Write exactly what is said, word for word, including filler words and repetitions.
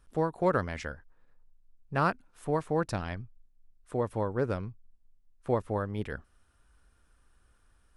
four-quarter measure, not four four time, four four rhythm, four four meter.